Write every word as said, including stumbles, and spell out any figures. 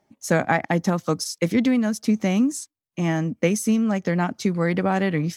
So I, I tell folks, if you're doing those two things and they seem like they're not too worried about it, or you